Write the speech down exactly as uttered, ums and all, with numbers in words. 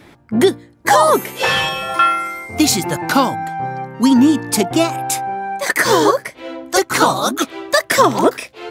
G cog! This is the cog we need to get. The cog? The cog? The cog?